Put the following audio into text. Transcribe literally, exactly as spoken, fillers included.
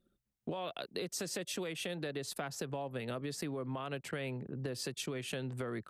Well, it's a situation that is fast evolving. Obviously, we're monitoring the situation very